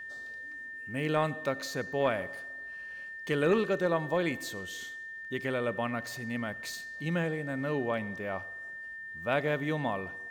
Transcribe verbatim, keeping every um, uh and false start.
Meile antakse poeg, kelle õlgadel on valitsus ja kellele pannakse nimeks imeline nõuandja, vägev Jumal,